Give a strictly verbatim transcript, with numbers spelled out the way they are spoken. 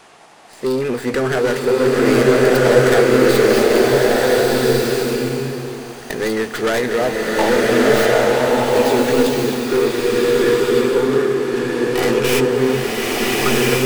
theme. If you don't have that folder created, it's all capital search. And then you drag and drop all of these into a piece to this folder and